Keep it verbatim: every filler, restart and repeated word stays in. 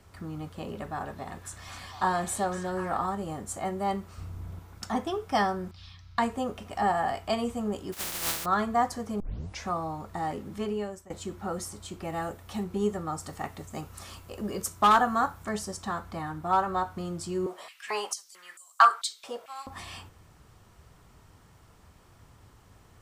communicate about events. Uh, so know your audience. And then I think um, I think uh, anything that you can do online, that's within your control. Uh, videos that you post, that you get out, can be the most effective thing. It's bottom up versus top down. Bottom up means you create something, you go out to people,